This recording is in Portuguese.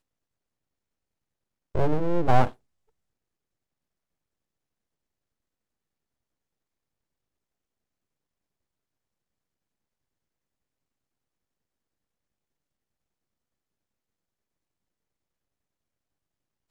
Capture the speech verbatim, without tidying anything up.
Não dá.